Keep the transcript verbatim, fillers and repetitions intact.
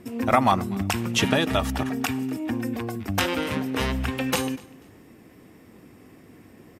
Роман. Читает автор.